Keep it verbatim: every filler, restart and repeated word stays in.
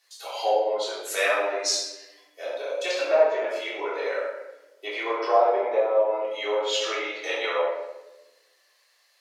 to homes and families. And uh, just imagine if you were there. If you were driving down your street and your